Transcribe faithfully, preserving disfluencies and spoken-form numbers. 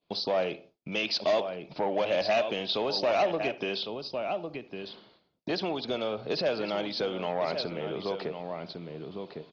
almost like makes up like, for what had happened. So it's like I look happened. at this. So it's like I look at this. This movie's gonna. It has a ninety-seven on Rotten Tomatoes. Okay. On Rotten Tomatoes. Okay.